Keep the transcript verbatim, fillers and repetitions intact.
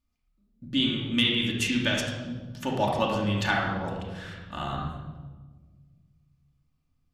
being maybe the two best football clubs in the entire world. Um,